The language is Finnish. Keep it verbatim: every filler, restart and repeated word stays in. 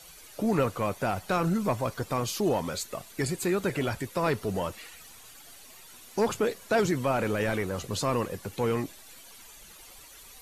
Kuunnelkaa tää. Tää on hyvä, vaikka tää on Suomesta. Ja sit se jotenkin lähti taipumaan. Onks me täysin väärillä jäljillä, jos mä sanon, että toi on